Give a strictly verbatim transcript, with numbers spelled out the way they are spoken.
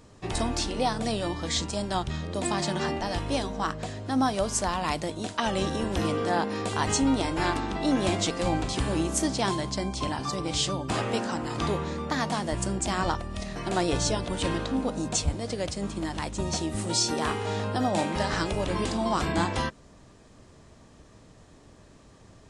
从体量、内容和时间呢，都发生了很大的变化。那么由此而来的一二零一五年的啊，今年呢，一年只给我们提供一次这样的真题了，所以呢，使我们的备考难度大大的增加了。那么也希望同学们通过以前的这个真题呢来进行复习啊。那么我们的韩国的汇通网呢，